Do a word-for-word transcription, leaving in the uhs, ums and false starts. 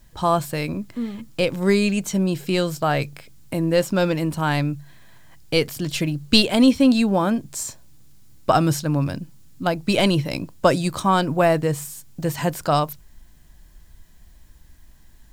passing, mm. it really to me feels like in this moment in time, it's literally be anything you want, but a Muslim woman. Like be anything, but you can't wear this this headscarf.